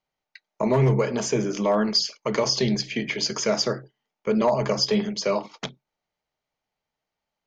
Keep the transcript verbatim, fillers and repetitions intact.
Among the witnesses is Laurence, Augustine's future successor, but not Augustine himself.